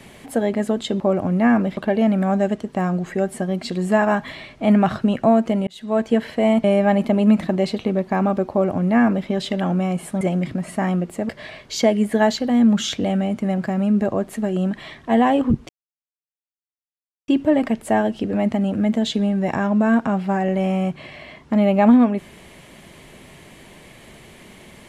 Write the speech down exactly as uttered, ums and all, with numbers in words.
שריג הזאת שבכל עונה. בכללי אני מאוד אוהבת את הגופיות שריג של זרה, הן מחמיאות, הן יושבות יפה, ואני תמיד מתחדשת לי בכמה בכל עונה. המחיר שלה הוא מאה ועשרים, זה עם מכנסיים בצבע שהגזרה שלהם מושלמת, והם קיימים בעוד צבעים. עליי הוא טיפה לקצר, כי באמת אני מטר שבעים וארבע, אבל uh, אני לגמרי ממליצה